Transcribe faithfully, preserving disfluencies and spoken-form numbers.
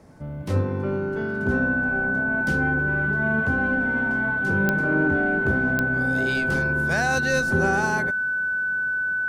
Even felt just like